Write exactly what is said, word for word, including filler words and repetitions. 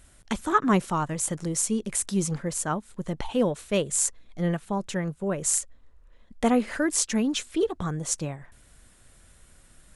"I thought my father," said Lucy, excusing herself with a pale face and in a faltering voice, "that I heard strange feet upon the stair."